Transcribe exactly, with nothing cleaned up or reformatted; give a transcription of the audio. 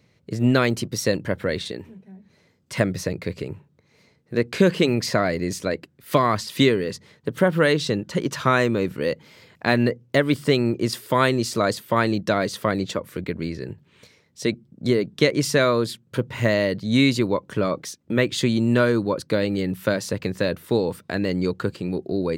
is ninety percent preparation, okay. ten percent cooking. The cooking side is like fast, furious. The preparation, take your time over it, and everything is finely sliced, finely diced, finely chopped for a good reason. So yeah, get yourselves prepared, use your wok clocks, make sure you know what's going in first, second, third, fourth, and then your cooking will always